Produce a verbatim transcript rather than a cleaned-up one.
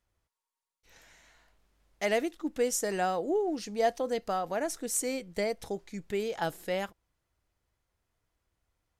Elle a vite coupé celle-là. Ouh, je m'y attendais pas. Voilà ce que c'est d'être occupé à faire